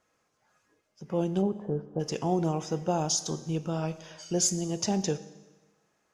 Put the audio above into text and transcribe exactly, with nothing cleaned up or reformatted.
The boy noticed that the owner of the bar stood nearby, listening attentively.